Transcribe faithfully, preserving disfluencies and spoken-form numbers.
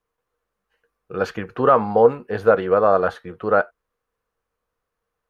L'escriptura Mon és derivada de l'escriptura